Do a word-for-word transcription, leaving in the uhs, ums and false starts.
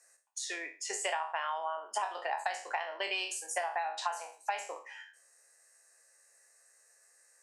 to to set up our um, to have a look at our Facebook analytics and set up our advertising for Facebook.